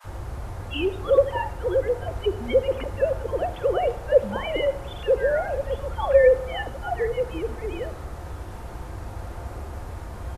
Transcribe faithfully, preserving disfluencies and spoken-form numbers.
These will have delivered a significant dose of electrolytes beside sugar, official colors, and other nifty ingredients.